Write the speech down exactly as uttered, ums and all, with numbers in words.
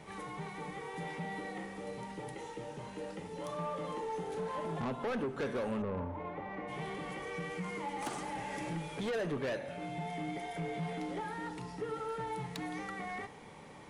Apa joget kok ngono? Iya lah joget.